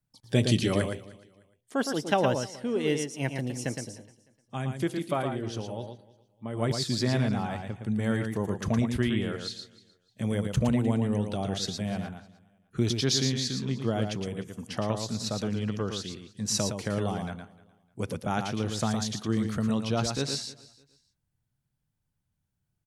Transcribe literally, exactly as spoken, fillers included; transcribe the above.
Thank, Thank you, Joey. Joey. Firstly, Firstly, tell us, who is Anthony Simpson? I'm fifty-five years old. My wife, Suzanne, and I have been married for over twenty-three years, and we have a twenty-one-year-old daughter, Savannah, who has just recently graduated from Charleston Southern University in South Carolina with a Bachelor of Science degree in Criminal Justice